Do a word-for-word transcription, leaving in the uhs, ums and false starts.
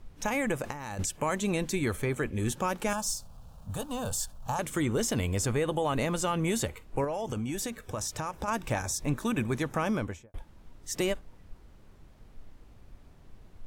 Tired of ads barging into your favorite news podcasts? Good news. Ad-free listening is available on Amazon Music, or all the music plus top podcasts included with your Prime membership. Stay up.